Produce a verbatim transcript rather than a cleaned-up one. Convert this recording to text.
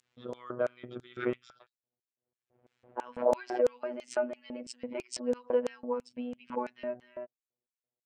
or that need to be fixed? Of course, there always is something that needs to be fixed. We hope that that won't be before the, the